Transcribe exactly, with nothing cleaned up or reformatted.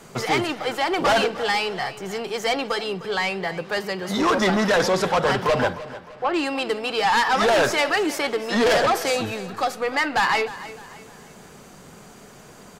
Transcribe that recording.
Is, any, is anybody implying that? Is, in, is anybody implying that the president just... You, the media, is also part of the problem. What do you mean the media? I, I, when, yes. you say, when you say the media, yes. I'm not saying you, because remember, I...